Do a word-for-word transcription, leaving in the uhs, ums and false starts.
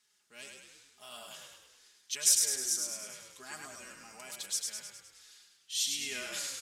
right? Uh, Jessica's uh, grandmother, my wife Jessica, she uh,